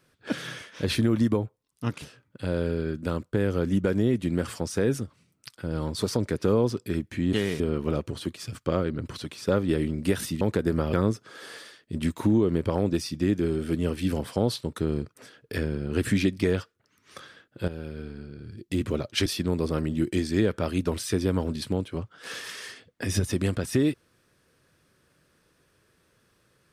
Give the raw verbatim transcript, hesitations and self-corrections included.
Je suis né au Liban, okay. euh, d'un père libanais et d'une mère française. Euh, en soixante-quatorze, et puis et... Euh, voilà, pour ceux qui savent pas et même pour ceux qui savent, il y a eu une guerre civile qui a démarré en quinze, et du coup euh, mes parents ont décidé de venir vivre en France, donc euh, euh, réfugiés de guerre. Euh, et voilà, j'ai sinon dans un milieu aisé à Paris, dans le seizième arrondissement, tu vois, et ça s'est bien passé.